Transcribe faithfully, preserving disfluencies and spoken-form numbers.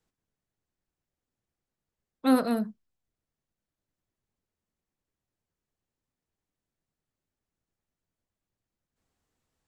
เออเออ